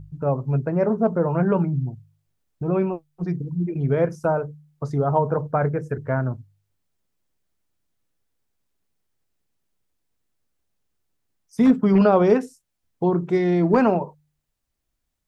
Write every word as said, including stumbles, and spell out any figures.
Claro, montaña rusa, pero no es lo mismo. No es lo mismo si tú vas a Universal o si vas a otros parques cercanos. Sí, fui una vez porque, bueno,